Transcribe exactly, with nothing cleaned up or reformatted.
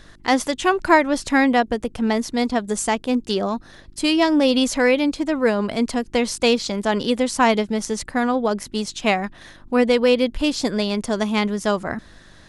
As the trump card was turned up at the commencement of the second deal, two young ladies hurried into the room and took their stations on either side of Missus Colonel Wugsby's chair, where they waited patiently until the hand was over.